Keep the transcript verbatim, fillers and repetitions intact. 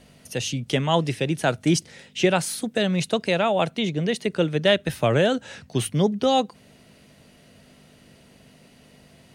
și chemau diferiți artiști și era super mișto că erau artiști. Gândește că îl vedeai pe Pharrell cu Snoop Dogg,